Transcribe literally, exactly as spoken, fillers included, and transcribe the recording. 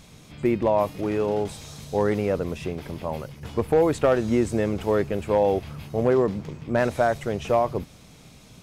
beadlock, wheels, or any other machine component. Before we started using inventory control, when we were manufacturing shock